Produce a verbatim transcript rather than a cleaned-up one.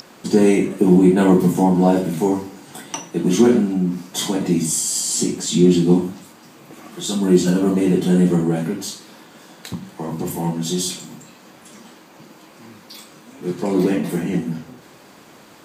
Today, we've never performed live before. It was written twenty-six years ago. For some reason, I never made it to any of our records or performances. We're probably waiting for him.